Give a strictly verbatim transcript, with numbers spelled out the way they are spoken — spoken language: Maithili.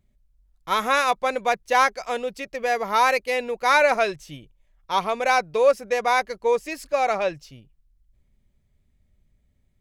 अहाँ अपन बच्चाक अनुचित व्यवहारकेँ नुका रहल छी आ हमरा दोष देबाक कोशिश कऽ रहल छी।